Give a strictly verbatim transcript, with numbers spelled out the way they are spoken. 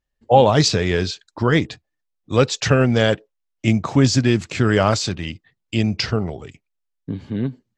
All I say is, great. Let's turn that inquisitive curiosity internally. Mm-hmm.